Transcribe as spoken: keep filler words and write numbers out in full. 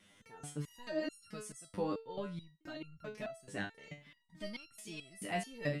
The first was to support all you budding podcasters out there. The next is, as you heard,